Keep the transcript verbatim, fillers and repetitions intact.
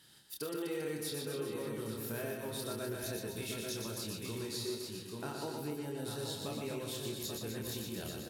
V Tonýrice byl Gordon Fee postaven před vyšetřovací komisi a obviněn ze zbabělosti před nepřítelem.